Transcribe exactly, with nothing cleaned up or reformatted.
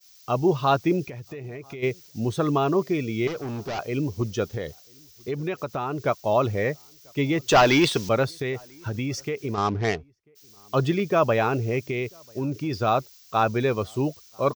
अबू हातिम कहते हैं कि मुसलमानों के लिए उनका इल्म हुज्जत है। इब्न क़तान का कौल है कि ये चालीस बरस से हदीस के इमाम हैं। अजली का बयान है कि उनकी ज़ात काबिल वसूक़ और